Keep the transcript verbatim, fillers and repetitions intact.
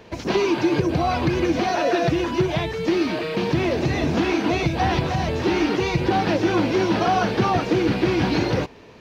X D, do you want me to yell it? D D X D, D D X D, coming to you on your T V.